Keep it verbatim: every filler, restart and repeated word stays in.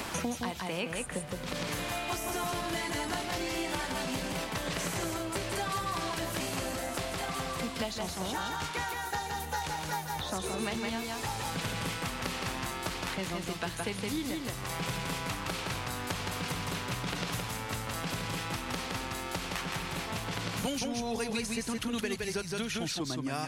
Fond à texte. Toute la chanson. Chanson mania. Présentée par Céline. Bonjour, et oui, c'est un tout nouvel épisode de Chansomania.